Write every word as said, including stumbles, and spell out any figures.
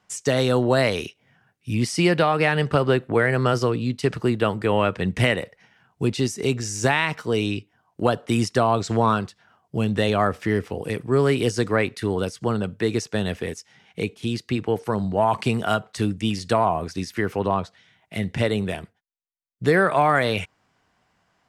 Stay away. You see a dog out in public wearing a muzzle, you typically don't go up and pet it, which is exactly what these dogs want when they are fearful. It really is a great tool. That's one of the biggest benefits. It keeps people from walking up to these dogs, these fearful dogs, and petting them. There are a